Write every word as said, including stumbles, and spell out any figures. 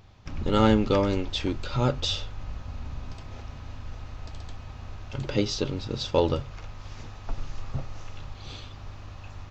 and I'm going to cut and paste it into this folder.